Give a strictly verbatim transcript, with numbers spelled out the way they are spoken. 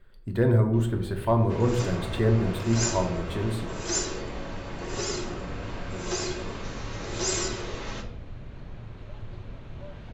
I denne her uge skal vi se frem mod onsdagens Champions League-kamp mod Chelsea.